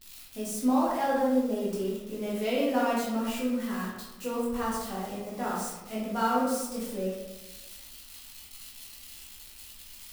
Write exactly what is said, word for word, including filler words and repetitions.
A small elderly lady in a very large mushroom hat drove past her in the dusk and bowed stiffly.